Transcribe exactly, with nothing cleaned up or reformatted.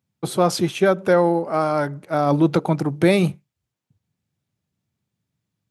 Eu só assisti até o, a, a luta contra o Pain.